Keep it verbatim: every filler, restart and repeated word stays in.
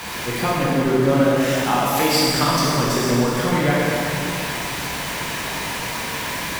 We're coming and we're going to uh, face some consequences, and we're coming back.